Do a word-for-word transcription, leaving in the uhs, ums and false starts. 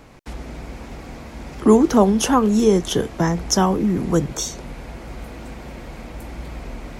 如同创业者般遭遇问题